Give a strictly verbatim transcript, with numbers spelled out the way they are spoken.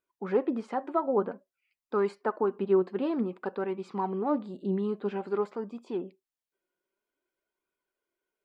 уже пятьдесят два года, то есть такой период времени, в который весьма многие имеют уже взрослых детей.